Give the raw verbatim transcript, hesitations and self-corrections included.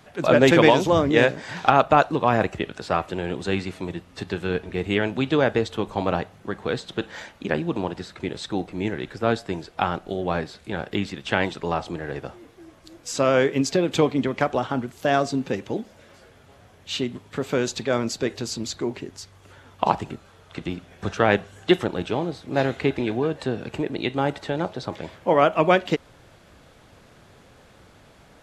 It's about two metres long, long, yeah. yeah. Uh, but, look, I had a commitment this afternoon. It was easy for me to, to divert and get here, and we do our best to accommodate requests, but, you know, you wouldn't want to discommute a school community because those things aren't always, you know, easy to change at the last minute either. So instead of talking to a couple of hundred thousand people, she prefers to go and speak to some school kids. Oh, I think it could be portrayed differently, John, as a matter of keeping your word to a commitment you'd made to turn up to something. All right, I won't keep...